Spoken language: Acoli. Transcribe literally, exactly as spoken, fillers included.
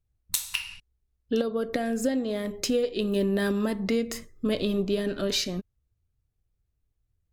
Lobo Tanzania tye i ng'e nam madit me Indian Ocean.